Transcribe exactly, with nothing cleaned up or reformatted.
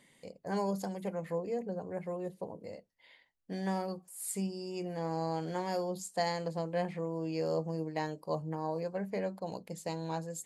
Eh, no me gustan mucho los rubios, los hombres rubios como que no, sí, no, no me gustan los hombres rubios, muy blancos, no, yo prefiero como que sean más